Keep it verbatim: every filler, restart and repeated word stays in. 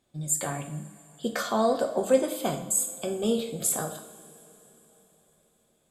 In his garden, he called over the fence and made himself